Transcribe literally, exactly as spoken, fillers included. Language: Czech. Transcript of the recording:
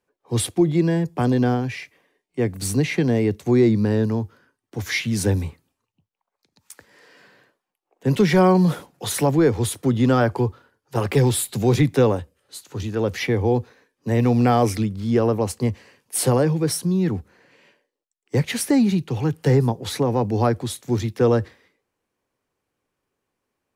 Hospodine, Pane náš, jak vznešené je tvoje jméno po vší zemi. Tento žálm oslavuje Hospodina jako velkého stvořitele, stvořitele všeho, nejenom nás lidí, ale vlastně celého vesmíru. Jak časté, Jiří, tohle téma oslava Boha jako stvořitele